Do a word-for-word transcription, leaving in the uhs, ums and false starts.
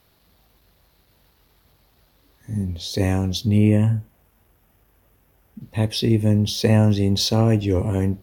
and sounds near, perhaps even sounds inside your own